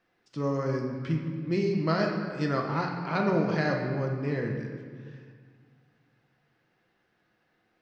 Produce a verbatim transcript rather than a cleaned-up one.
So and people, me, my, you know, I, I don't have one narrative.